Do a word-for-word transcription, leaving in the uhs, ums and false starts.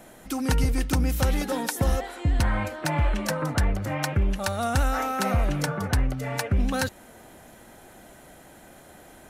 Tu me give, tu me fali, don't stop. Ah, mas